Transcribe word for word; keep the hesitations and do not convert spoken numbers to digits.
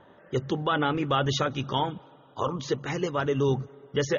यह तुब्बा नामी बादशाह की कौम और उनसे पहले वाले लोग जैसे